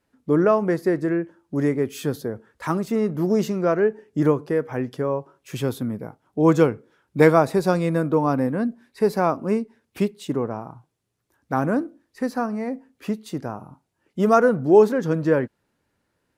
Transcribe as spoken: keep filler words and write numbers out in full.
놀라운 메시지를 우리에게 주셨어요. 당신이 누구이신가를 이렇게 밝혀주셨습니다. 오 절, 내가 세상에 있는 동안에는 세상의 빛이로라. 나는 세상의 빛이다. 이 말은 무엇을 전제할까요?